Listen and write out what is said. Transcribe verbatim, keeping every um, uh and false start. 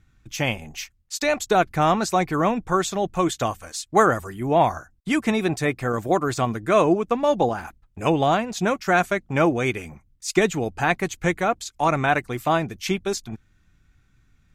change. Stamps dot com is like your own personal post office, wherever you are. You can even take care of orders on the go with the mobile app. No lines, no traffic, no waiting. Schedule package pickups, automatically find the cheapest and